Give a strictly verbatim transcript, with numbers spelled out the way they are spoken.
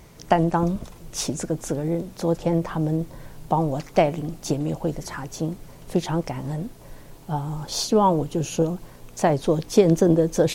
担当起这个责任。昨天他们帮我带领姐妹会的查经，非常感恩。呃，希望我就说，在做见证的这